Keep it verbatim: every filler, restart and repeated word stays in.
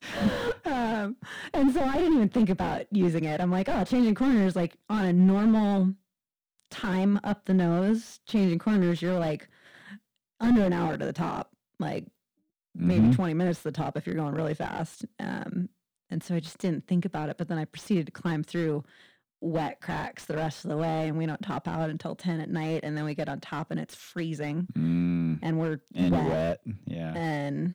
um, and so I didn't even think about using it. I'm like, oh, changing corners, like on a normal time up the nose, changing corners, you're like under an hour to the top, like maybe mm-hmm. twenty minutes to the top if you're going really fast. Um, and so I just didn't think about it. But then I proceeded to climb through wet cracks the rest of the way, and we don't top out until ten at night, and then we get on top and it's freezing mm. and we're and wet. wet yeah and